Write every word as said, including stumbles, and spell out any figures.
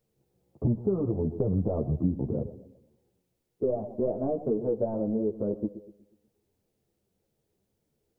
Conservatively, seven thousand people dead. Yeah, yeah, and I actually heard that on the news, right?